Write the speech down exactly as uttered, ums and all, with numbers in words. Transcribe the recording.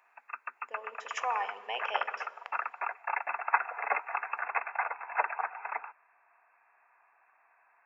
Going to try and make it.